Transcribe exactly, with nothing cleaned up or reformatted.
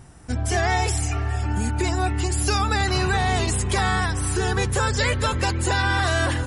Days, we've been walking so many ways. 가슴이 터질 것 같아.